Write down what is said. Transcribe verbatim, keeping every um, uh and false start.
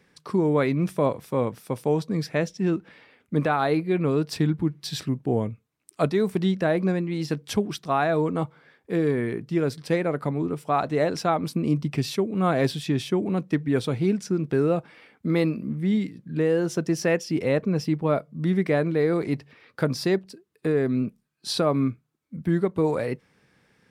kurver inden for, for, for forskningshastighed, men der er ikke noget tilbudt til slutbrugeren. Og det er jo fordi, der er ikke nødvendigvis at to streger under øh, de resultater, der kommer ud derfra. Det er alt sammen sådan indikationer og associationer. Det bliver så hele tiden bedre. Men vi lavede så det sats i atten at sige, prøv at vi vil gerne lave et koncept, øh, som bygger på, at